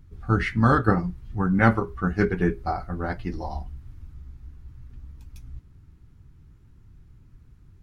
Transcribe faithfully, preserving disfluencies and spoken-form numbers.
Peshmerga were never prohibited by Iraqi law.